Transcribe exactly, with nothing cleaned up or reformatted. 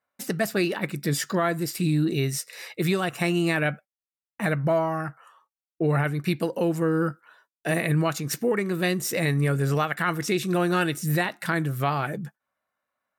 The best way I could describe this to you is if you like hanging at a at a bar or having people over and watching sporting events and, you know, there's a lot of conversation going on. It's that kind of vibe.